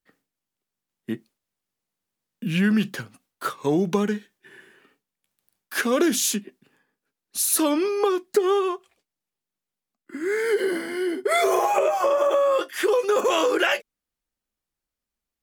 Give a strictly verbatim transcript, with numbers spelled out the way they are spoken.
え、ユミタン顔バレ？彼氏さんまだ。うわー、この裏